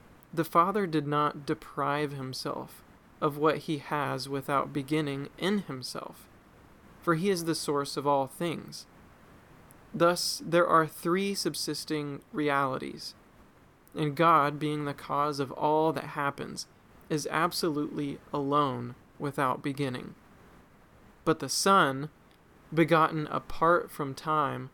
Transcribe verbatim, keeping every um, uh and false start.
The Father did not deprive himself of what he has without beginning in himself, for he is the source of all things. Thus, there are three subsisting realities, and God, being the cause of all that happens, is absolutely alone without beginning. But the Son, begotten apart from time,